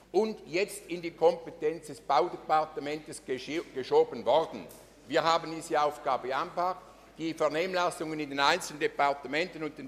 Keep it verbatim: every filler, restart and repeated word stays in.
und jetzt in die Kompetenz des Baudepartements geschoben worden. Wir haben diese Aufgabe anpackt. Die Vernehmlassungen in den einzelnen Departementen und den